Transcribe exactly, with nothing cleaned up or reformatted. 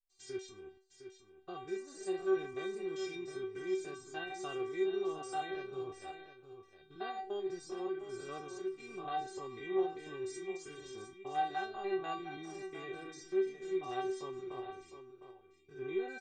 Sicily, Sicily. Uh, this is a vending machine to grease and snacks are available outside at the hotel. Platform is sold preserves fifty miles from New York in a street station, while Alpine Valley Music Theatre is fifty-three miles from the property. The nearest